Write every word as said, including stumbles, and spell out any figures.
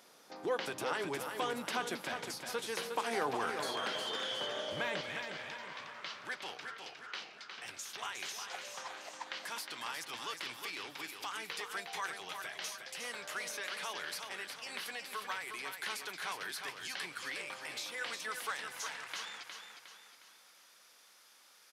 Warp the time with fun touch effects such as fireworks, magnet, ripple, and slice. Customize the look and feel with five different particle effects, ten preset colors, and an infinite variety of custom colors that you can create and share with your friends.